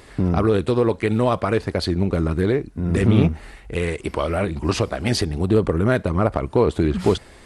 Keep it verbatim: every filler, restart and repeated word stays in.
Mm. Hablo de todo lo que no aparece casi nunca en la tele, de mm-hmm. mí, eh, y puedo hablar incluso también sin ningún tipo de problema de Tamara Falcó, estoy dispuesto.